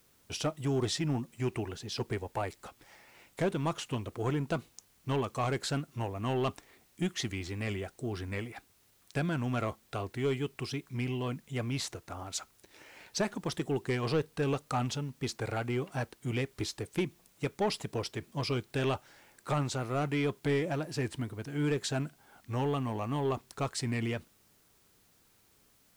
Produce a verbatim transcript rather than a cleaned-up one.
jossa juuri sinun jutullesi sopiva paikka. Käytä maksutonta puhelinta nolla kahdeksan nolla nolla yksi viisi neljä kuusi neljä. Tämä numero taltioi juttusi milloin ja mistä tahansa. Sähköposti kulkee osoitteella kansan piste radio ät yle piste fi ja postiposti osoitteella Kansanradio P L seitsemänkymmentäyhdeksän nolla nolla nolla kaksikymmentäneljä